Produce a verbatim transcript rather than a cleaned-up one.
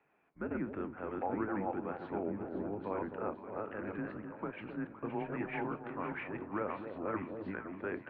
Many of them have already been sold or divided up, and it is a question of only a short time for the rest to receive their fate.